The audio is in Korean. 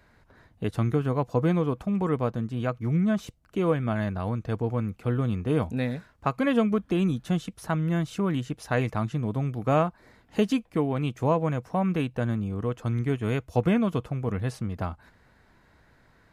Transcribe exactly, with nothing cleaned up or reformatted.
예, 정교조가 법의 노조 통보를 받은 지 약 육 년 십 개월 만에 나온 대법원 결론인데요. 네. 박근혜 정부 때인 이천십삼 년 시월 이십사일 당시 노동부가 해직 교원이 조합원에 포함되어 있다는 이유로 전교조에 법의 노조 통보를 했습니다.